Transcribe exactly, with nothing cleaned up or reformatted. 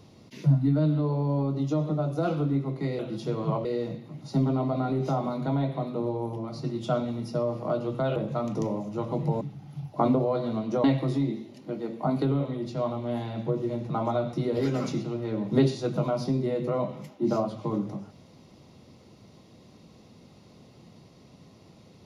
A livello di gioco d'azzardo dico che, dicevo, vabbè, sembra una banalità, ma anche a me quando a sedici anni iniziavo a giocare, tanto gioco poco, quando voglio non gioco. Non è così, perché anche loro mi dicevano a me poi diventa una malattia, io non ci credevo. Invece se tornassi indietro gli davo ascolto.